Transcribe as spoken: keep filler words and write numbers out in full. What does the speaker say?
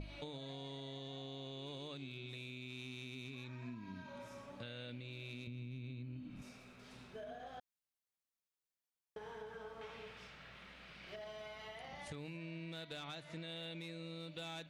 الضالين آمين. ثم بعثنا من بعد